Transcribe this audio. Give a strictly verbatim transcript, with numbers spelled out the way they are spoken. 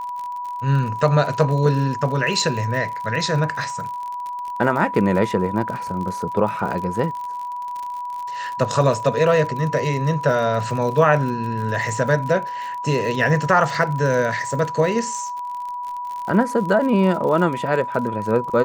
امم طب ما طب وال... طب والعيشه اللي هناك، ما العيشه هناك احسن. انا معاك ان العيشه اللي هناك احسن، بس تروحها اجازات. طب خلاص، طب ايه رايك ان انت ايه ان انت في موضوع الحسابات ده، ت... يعني انت تعرف حد حسابات كويس؟ انا صدقني وانا مش عارف حد في الحسابات كويس.